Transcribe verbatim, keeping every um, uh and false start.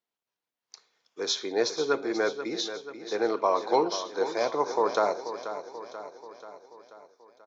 Les finestres del primer pis tenen balcons de ferro forjat.